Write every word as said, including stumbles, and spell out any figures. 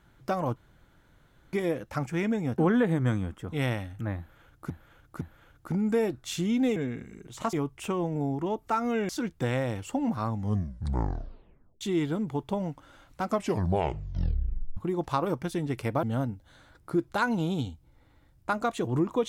땅을 이게 당초 해명이었죠. 원래 해명이었죠. 예. 네. 그, 그 근데 지인의 사서 요청으로 땅을 쓸 때 속마음은 실은 보통 땅값이 얼마 그리고 바로 옆에서 이제 개발하면 그 땅이 땅값이 오를 것이